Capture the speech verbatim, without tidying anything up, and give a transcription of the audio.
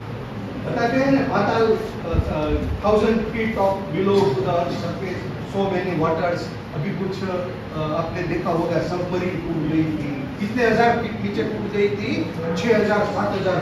बताते हैं ना, Patal uh, thousand feet of below the surface, so many waters. अभी कुछ आपने देखा होगा सबमरीन टूट गई थी, कितने हजार फीट नीचे टूट गई थी, छह हजार सात हजार